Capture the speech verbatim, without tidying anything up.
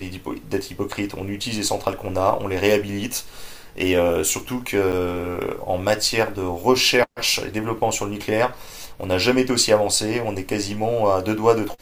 d'être hypocrite. On utilise les centrales qu'on a, on les réhabilite, et euh, surtout qu'en matière de recherche et développement sur le nucléaire, on n'a jamais été aussi avancé. On est quasiment à deux doigts de